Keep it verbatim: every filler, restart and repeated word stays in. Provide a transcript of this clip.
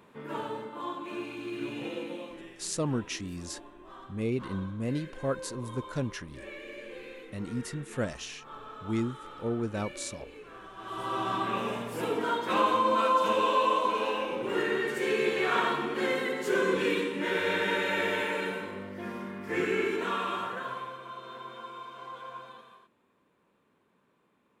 Summer cheese, made in many parts of the country and eaten fresh, with or without salt.